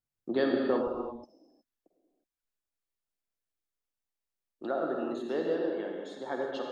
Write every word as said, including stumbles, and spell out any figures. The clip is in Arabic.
جامد طبعا. لا بالنسبة لي أنا يعني، بس دي حاجات